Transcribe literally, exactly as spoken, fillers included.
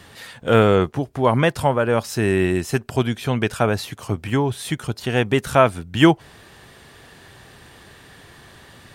euh, pour pouvoir mettre en valeur ces, cette production de betterave à sucre bio, sucre-betterave bio.